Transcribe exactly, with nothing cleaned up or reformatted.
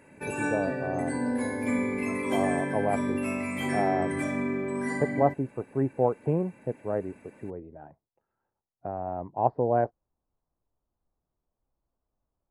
This is a, uh, uh, a lefty. Um, hits lefties for three fourteen, hits righties for two eighty-nine. Um, also last